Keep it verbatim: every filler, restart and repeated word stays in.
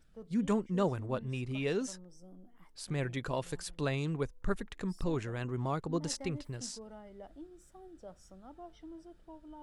You don't know in what need he is," Smerdjikov explained with perfect composure and remarkable distinctness.